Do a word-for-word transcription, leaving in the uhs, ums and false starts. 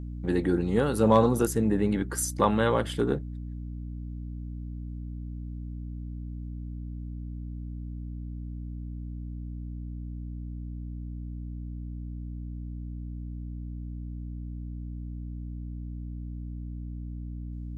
gibi de görünüyor. Zamanımız da senin dediğin gibi kısıtlanmaya başladı.